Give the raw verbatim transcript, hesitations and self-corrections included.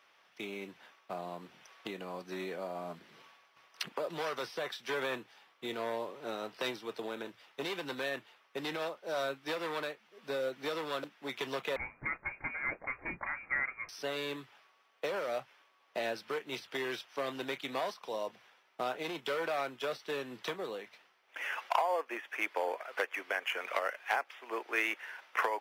in, um, you know, the uh, more of a sex-driven, you know, uh, things with the women and even the men. And you know, uh, the other one, the the other one we can look at same era as Britney Spears from the Mickey Mouse Club. Uh, any dirt on Justin Timberlake? All of these people that you mentioned are absolutely pro